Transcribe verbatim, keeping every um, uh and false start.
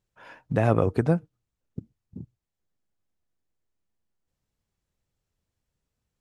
دهب او كده.